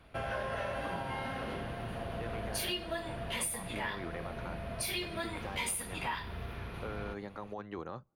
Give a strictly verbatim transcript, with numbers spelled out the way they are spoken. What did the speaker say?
출입문 받습니다. 출입문 받습니다. เออยังกังวลอยู่เนาะ